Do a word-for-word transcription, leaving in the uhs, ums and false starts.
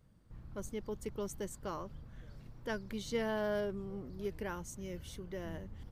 vlastně po cyklostezkách, takže je krásně všude.